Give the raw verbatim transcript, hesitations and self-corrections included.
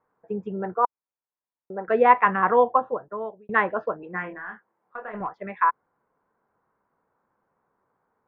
จริงๆมันก็มันก็แยกกันนะโรคก็ส่วนโรควินัยก็ส่วนวินัยนะเข้าใจหมอใช่ไหมคะ